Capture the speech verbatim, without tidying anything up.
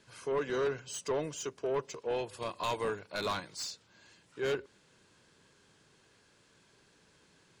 for your strong support of uh, our alliance. Your